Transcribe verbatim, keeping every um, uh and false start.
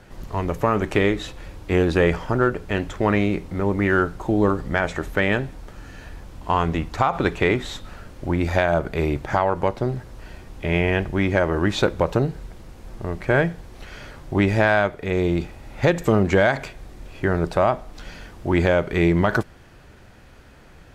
On the front of the case is a one hundred twenty millimeter cooler master fan. On the top of the case we have a power button and we have a reset button. Okay, we have a headphone jack here on the top. We have a microphone